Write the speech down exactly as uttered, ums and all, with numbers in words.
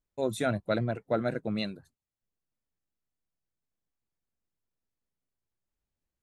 Opciones, ¿cuáles me, cuál me recomiendas?